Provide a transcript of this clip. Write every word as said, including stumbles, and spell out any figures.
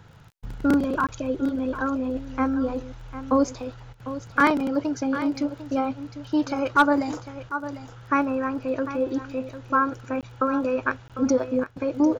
Uye, Oxye, Ime, One, Emye, Oste, Ime, Living Say, Into, Ye, Hite, Avale, Ime, Ranke, Oke, Ike, Lam, Fe, Oenge, Ndu, Fe, U,